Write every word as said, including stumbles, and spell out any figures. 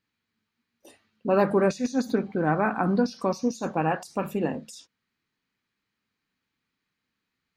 La decoració s'estructurava en dos cossos separats per filets.